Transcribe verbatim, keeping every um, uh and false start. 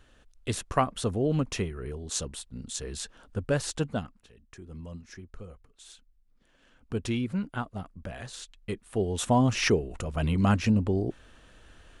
is perhaps of all material substances the best adapted to the monetary purpose. But even at that best, it falls far short of an imaginable